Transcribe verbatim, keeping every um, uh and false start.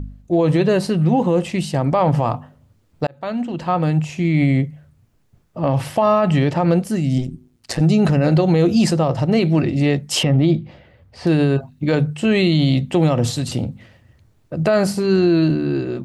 我觉得是如何去想办法来帮助他们去呃发掘他们自己曾经可能都没有意识到他内部的一些潜力，是一个最重要的事情。呃但是